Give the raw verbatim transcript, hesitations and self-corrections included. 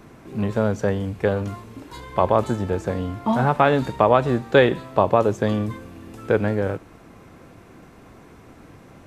女生的声音跟宝宝自己的声音，那、哦、他发现宝宝其实对宝宝的声音的那个